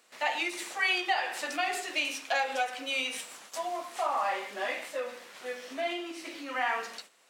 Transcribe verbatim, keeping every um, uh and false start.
that used three notes. So most of these um, guys can use four or five notes, so we're mainly sticking around